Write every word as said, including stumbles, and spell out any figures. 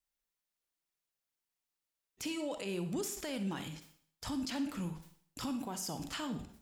ที โอ เอ Woodstained ใหม่ทนชั้นครูทนกว่าสองเท่า